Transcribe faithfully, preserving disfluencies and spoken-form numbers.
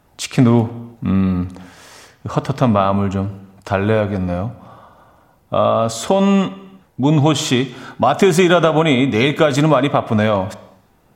치킨으로 음, 헛헛한 마음을 좀 달래야겠네요. 아, 손문호 씨, 마트에서 일하다 보니 내일까지는 많이 바쁘네요.